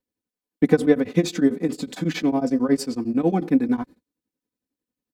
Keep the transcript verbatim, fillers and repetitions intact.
because we have a history of institutionalizing racism. No one can deny it.